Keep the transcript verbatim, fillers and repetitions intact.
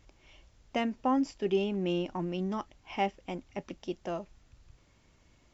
tampons today may or may not have an applicator